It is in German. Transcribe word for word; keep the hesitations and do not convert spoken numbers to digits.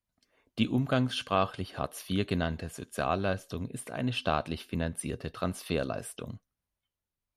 Die umgangssprachlich Hartz vier genannte Sozialleistung ist eine staatlich finanzierte Transferleistung.